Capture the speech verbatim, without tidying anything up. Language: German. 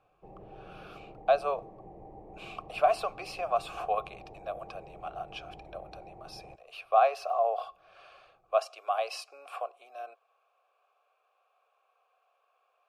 Also, ich weiß so ein bisschen, was vorgeht in der Unternehmerlandschaft, in der Unternehmerszene. Ich weiß auch, was die meisten von Ihnen